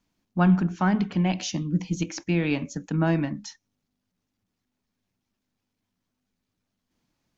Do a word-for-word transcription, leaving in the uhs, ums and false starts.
One could find a connection with his experience of the moment.